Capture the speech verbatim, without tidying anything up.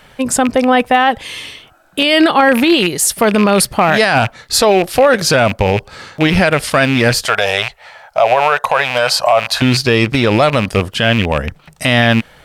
something like that in R Vs for the most part. Yeah. So, for example, we had a friend yesterday. Uh, we're recording this on Tuesday, the eleventh of January. And